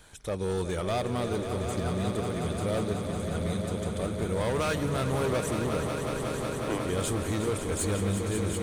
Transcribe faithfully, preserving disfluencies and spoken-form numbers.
Estado de alarma, del confinamiento perimetral, del confinamiento total, pero ahora hay una nueva figura que ha surgido especialmente en